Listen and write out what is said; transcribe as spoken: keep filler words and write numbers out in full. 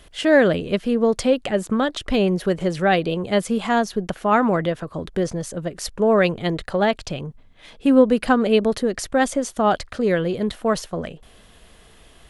Surely, if he will take as much pains with his writing as he has with the far more difficult business of exploring and collecting, he will become able to express his thought clearly and forcefully.